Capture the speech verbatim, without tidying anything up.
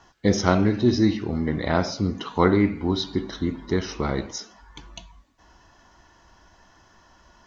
Es handelte sich um den ersten Trolleybusbetrieb der Schweiz.